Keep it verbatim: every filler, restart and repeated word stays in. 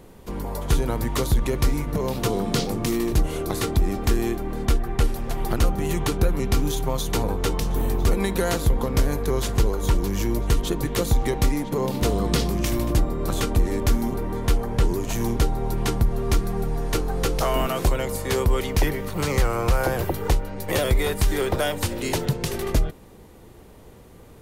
Say now because you get big bum bum way, I said they play. I know be you could tell me do small small. When the guys from connect us plus you, say because you get big bum bum you, I said they do, oh you. I wanna connect to your body, baby, put me online. May I get to your time today?